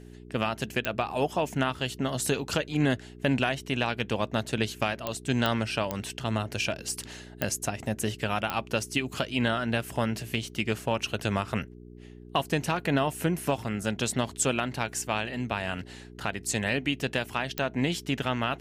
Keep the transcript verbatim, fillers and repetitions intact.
Gewartet wird aber auch auf Nachrichten aus der Ukraine, wenngleich die Lage dort natürlich weitaus dynamischer und dramatischer ist. Es zeichnet sich gerade ab, dass die Ukrainer an der Front wichtige Fortschritte machen. Auf den Tag genau fünf Wochen sind es noch zur Landtagswahl in Bayern. Traditionell bietet der Freistaat nicht die dramatische